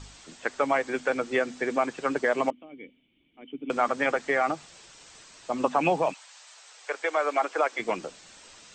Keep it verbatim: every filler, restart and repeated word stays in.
ശക്തമായ രീതിയിൽ തന്നെ ചെയ്യാൻ തീരുമാനിച്ചിട്ടുണ്ട്. കേരളമൊട്ടാകെ ആശുപത്രിയിൽ നടന്നു കിടക്കുകയാണ്. നമ്മുടെ സമൂഹം കൃത്യമായി അത് മനസ്സിലാക്കിക്കൊണ്ട്